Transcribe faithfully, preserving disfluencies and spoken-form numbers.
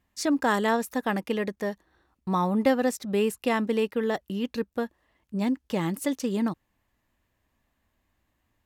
മോശം കാലാവസ്ഥ കണക്കിലെടുത്ത് മൗണ്ട് എവറസ്റ്റ് ബേസ് ക്യാമ്പിലേക്കുള്ള ഈ ട്രിപ്പ് ഞാൻ ക്യാൻസൽ ചെയ്യണോ?